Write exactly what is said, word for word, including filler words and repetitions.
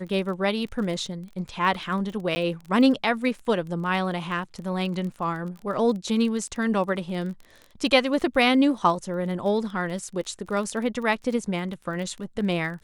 gave a ready permission, and Tad hounded away, running every foot of the mile and a half to the Langdon farm, where old Ginny was turned over to him, together with a brand-new halter and an old harness which the grocer had directed his man to furnish with the mare.